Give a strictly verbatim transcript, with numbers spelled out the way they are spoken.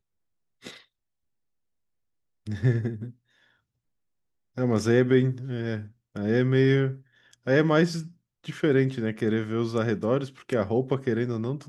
É, mas aí é bem. É, aí é meio. Aí é mais diferente, né? Querer ver os arredores, porque a roupa, querendo ou não, tu